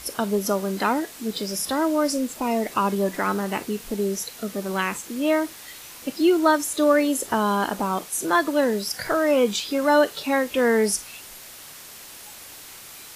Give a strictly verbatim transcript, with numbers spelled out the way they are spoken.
of the Zolan Dart, which is a Star Wars-inspired audio drama that we produced over the last year. If you love stories uh, about smugglers, courage, heroic characters,